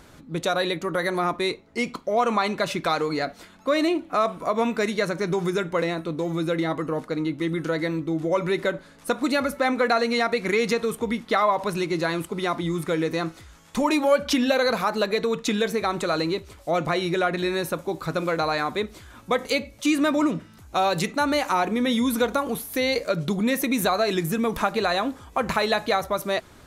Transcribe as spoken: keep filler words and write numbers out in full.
बेचारा electro dragon वहाँ पे एक और माइन का शिकार हो गया। कोई नहीं, अब अब हम कर ही क्या सकते हैं, दो विजर्ड पड़े हैं तो दो विजर्ड यहाँ पे ड्रॉप करेंगे, एक बेबी ड्रैगन, दो वॉल ब्रेकर, सब कुछ यहाँ पे स्पैम कर डालेंगे। यहाँ पे एक रेज है तो उसको भी क्या वापस लेके जाएं, उसको भी यहाँ पे यूज़ कर लेते हैं। थोड़ी बहुत चिल्लर अगर हाथ लग गए तो वो चिल्लर से काम चला लेंगे। और भाई ईगल आर्टिलरी ने सबको खत्म कर डाला यहाँ पे। बट एक चीज़ मैं बोलूँ, जितना मैं आर्मी में यूज़ करता हूँ उससे दुगने से भी ज़्यादा एलिक्सिर में उठा के लाया हूँ और ढाई लाख के आसपास मैं